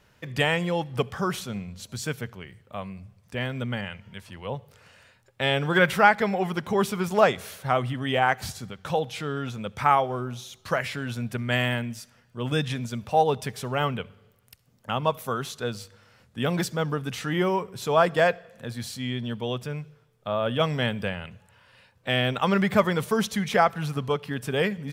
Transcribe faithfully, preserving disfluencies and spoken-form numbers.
Daniel the person specifically, um, Dan the man, if you will. And we're going to track him over the course of his life, how he reacts to the cultures and the powers, pressures and demands, religions and politics around him. I'm up first as the youngest member of the trio, so I get, as you see in your bulletin, uh, Young Man Dan. And I'm going to be covering the first two chapters of the book here today.